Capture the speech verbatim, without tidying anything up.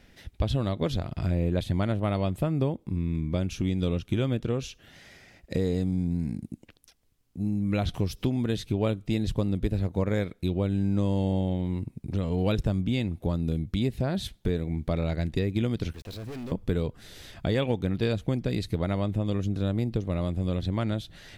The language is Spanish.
Pasa una cosa, eh, las semanas van avanzando, van subiendo los kilómetros, eh, las costumbres que igual tienes cuando empiezas a correr igual no, igual están bien cuando empiezas, pero para la cantidad de kilómetros que estás haciendo, pero hay algo que no te das cuenta y es que van avanzando los entrenamientos, van avanzando las semanas,